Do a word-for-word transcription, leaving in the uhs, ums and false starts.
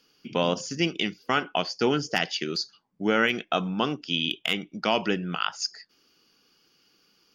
People sitting in front of stone statues wearing a monkey and goblin mask.